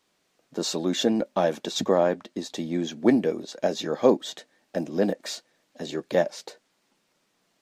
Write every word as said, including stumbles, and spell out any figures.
The solution I've described is to use Windows as your host and Linux as your guest.